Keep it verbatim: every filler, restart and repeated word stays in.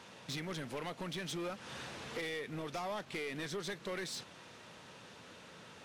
hicimos en forma concienzuda, eh, nos daba que en esos sectores